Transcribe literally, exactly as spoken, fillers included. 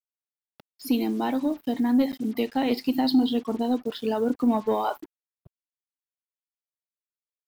Sin embargo, Fernández-Fonteca es quizás más recordado por su labor como abogado.